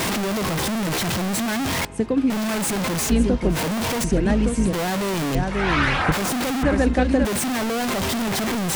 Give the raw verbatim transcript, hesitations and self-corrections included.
Se confirmó al cien por ciento con peritos y análisis de A D N. El líder del cártel del Sinaloa, Joaquín El Chapo